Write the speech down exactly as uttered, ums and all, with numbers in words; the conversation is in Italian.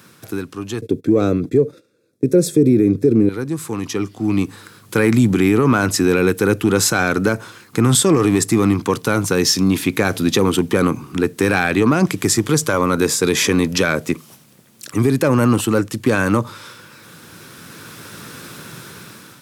del progetto più ampio di trasferire in termini radiofonici alcuni tra i libri e i romanzi della letteratura sarda che non solo rivestivano importanza e significato, diciamo, sul piano letterario, ma anche che si prestavano ad essere sceneggiati. In verità un anno sull'altipiano